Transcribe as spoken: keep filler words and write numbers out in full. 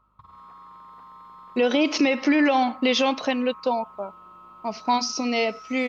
Le rythme est plus lent, les gens prennent le temps, quoi. En France, on est plus